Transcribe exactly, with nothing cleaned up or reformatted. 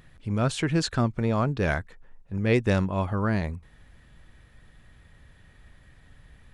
He mustered his company on deck and made them a harangue.